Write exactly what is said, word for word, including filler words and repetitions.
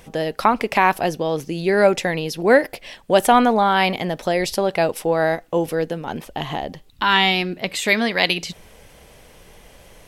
the CONCACAF as well as the Euro tourneys work, what's on the line, and the players to look out for over the month ahead. I'm extremely ready to